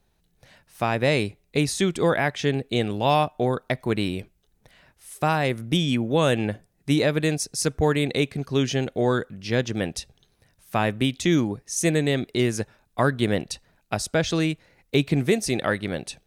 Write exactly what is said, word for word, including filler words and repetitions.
five A, a suit or action in law or equity. five B one, the evidence supporting a conclusion or judgment. five B two, synonym is argument, especially a convincing argument.